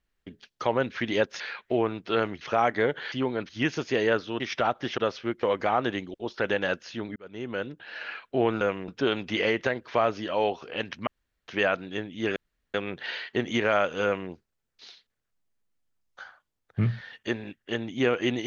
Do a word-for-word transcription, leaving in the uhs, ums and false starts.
kommen für die Erziehung. Und ähm, die Frage, Erziehung, hier ist es ja eher so, die staatliche, dass wirklich Organe den Großteil der Erziehung übernehmen und ähm, die Eltern quasi auch entmachtet werden in ihren, in ihrer, ähm, Hm? in, in ihr, in